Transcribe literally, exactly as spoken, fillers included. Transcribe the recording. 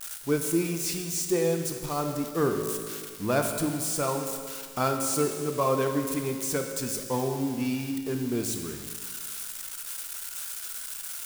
With these he stands upon the earth, left to himself, uncertain about everything except his own need and misery.